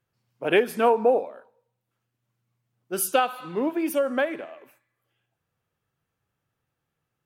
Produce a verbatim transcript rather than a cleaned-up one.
but is no more. The stuff movies are made of